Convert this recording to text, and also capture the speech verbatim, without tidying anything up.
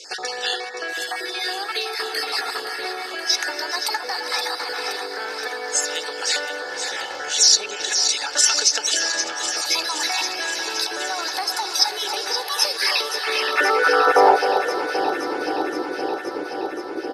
仕方なかったんだよ。最後まで一緒に私が作したんです。最後まで君は私と一緒にいてくれたじゃない。